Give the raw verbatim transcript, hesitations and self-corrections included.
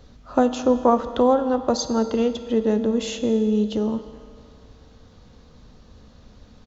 хочу повторно посмотреть предыдущее видео